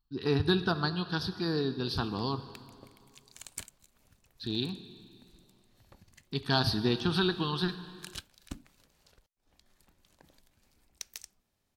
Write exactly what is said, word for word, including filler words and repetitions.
Es del tamaño casi que de El Salvador. ¿Sí? Es casi. De hecho, se le conoce